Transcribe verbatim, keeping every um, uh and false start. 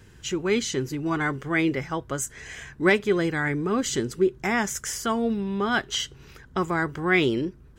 situations. We want our brain to help us regulate our emotions. We ask so much of our brain